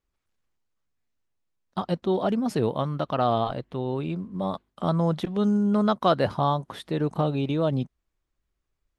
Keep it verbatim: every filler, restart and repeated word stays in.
あ、えっと、ありますよ。あの、だから、えっと、今、あの、自分の中で把握してる限りは、日